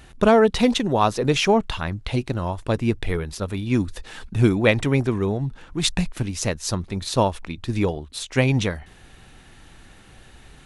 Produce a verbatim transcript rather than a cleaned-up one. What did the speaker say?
but our attention was in a short time taken off by the appearance of a youth, who, entering the room, respectfully said something softly to the old stranger.